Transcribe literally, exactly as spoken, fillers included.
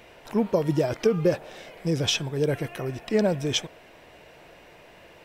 Klubba vigyál többe, nézesse meg a gyerekekkel, hogy itt én edzés van.